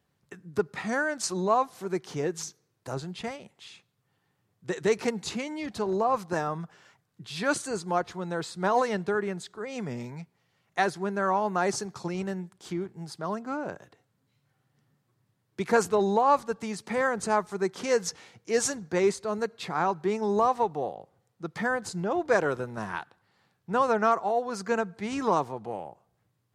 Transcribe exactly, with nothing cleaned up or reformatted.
the parents' love for the kids doesn't change. They, they continue to love them just as much when they're smelly and dirty and screaming as when they're all nice and clean and cute and smelling good. Because the love that these parents have for the kids isn't based on the child being lovable. The parents know better than that. No, they're not always going to be lovable.